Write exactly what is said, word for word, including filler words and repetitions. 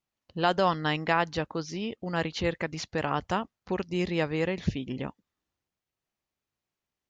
La donna ingaggia così una ricerca disperata pur di riavere il figlio.